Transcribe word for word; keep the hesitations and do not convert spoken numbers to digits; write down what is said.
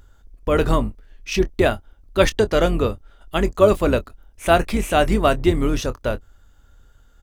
पडघम, शिट्ट्या, कष्टतरंग आणि कळफलक सारखी साधी वाद्ये मिळू शकतात.